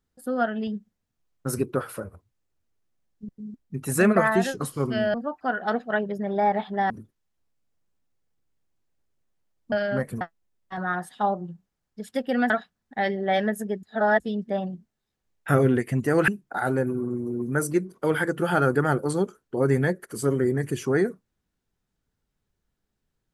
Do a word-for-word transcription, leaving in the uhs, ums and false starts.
صور ليه. مسجد تحفة. انت ازاي ما انت رحتيش عارف، اصلا؟ بفكر اروح قريب باذن الله رحله آه، اماكن. مع اصحابي. تفتكر مثلا اروح المسجد حرارة فين تاني؟ هقول لك، انت اول حاجة على المسجد، اول حاجة تروح على جامع الازهر، تقعدي هناك تصلي هناك شوية.